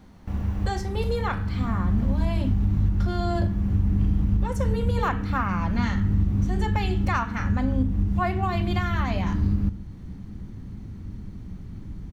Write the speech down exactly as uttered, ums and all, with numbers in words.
แต่ฉันไม่มีหลักฐานเว้ยคือว่าฉันไม่มีหลักฐานอ่ะฉันจะไปกล่าวหามันพลอยๆไม่ได้อ่ะ